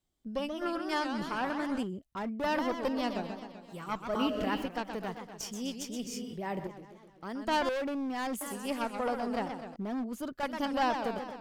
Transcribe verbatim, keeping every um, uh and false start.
ಬೆಂಗಳೂರಿನ್ಯಾಗ ಭಾಳ ಮಂದಿ ಅಡ್ಡಾಡ್ ಹೊತ್ತನ್ಯಾಗ ಯಾ ಪರಿ ಟ್ರಾಫಿಕ್ ಆಗ್ತದ, ಛೀ ಛೀ ಬ್ಯಾಡ್ದು ಅಂತ ರೋಡಿನ ಮ್ಯಾಲ್ ಸಿಗಿ ಹಾಕೊಳ್ಳೋದಂದ್ರ ನಂಗ್ ಉಸಿರು ಕಟ್ಟಂಗ ಆಗ್ತದ.